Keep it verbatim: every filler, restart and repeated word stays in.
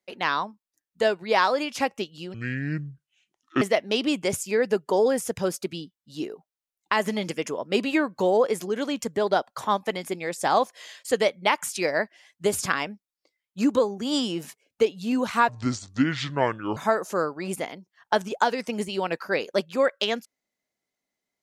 right now, the reality check that you need is that maybe this year the goal is supposed to be you as an individual. Maybe your goal is literally to build up confidence in yourself so that next year, this time, you believe that you have this vision on your heart for a reason of the other things that you want to create. Like your answer